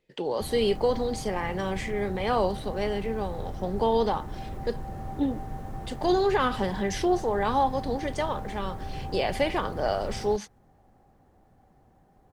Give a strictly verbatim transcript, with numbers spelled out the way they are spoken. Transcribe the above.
多，所以沟通起来呢是没有所谓的这种鸿沟的，就嗯，就沟通上很很舒服，然后和同事交往上也非常的舒服。